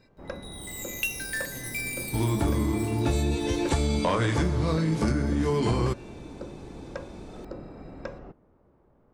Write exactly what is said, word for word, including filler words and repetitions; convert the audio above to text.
Haydi haydi yola.